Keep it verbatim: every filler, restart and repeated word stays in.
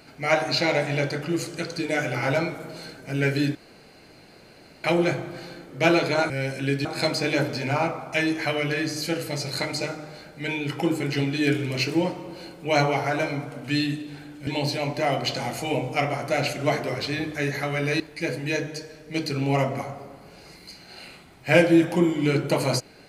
مع الإشارة إلى تكلفة اقتناء العلم الذي حوله بلغ خمسة آلاف دينار، أي حوالي صفر فاصلة خمسة من الكلفة الجملية للمشروع، وهو علم بالمونسيون تاعو باش تعرفوهم أربعة عشر في الواحد وعشرين، أي حوالي ثلاثمئة متر مربع. هذه كل التفاصيل